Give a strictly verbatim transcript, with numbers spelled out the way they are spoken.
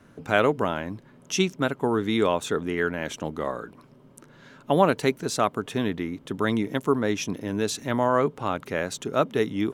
Pat O'Brien, Chief Medical Review Officer of the Air National Guard. I want to take this opportunity to bring you information in this M R O podcast to update you